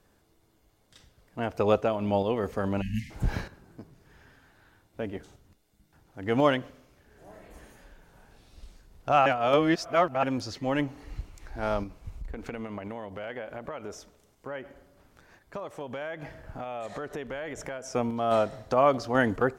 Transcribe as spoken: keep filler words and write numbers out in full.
I have to let that one mull over for a minute. Thank you. Uh, good morning. Uh, I always start items this morning. Um, couldn't fit them in my normal bag. I, I brought this bright, colorful bag, uh, birthday bag. It's got some uh, dogs wearing birthday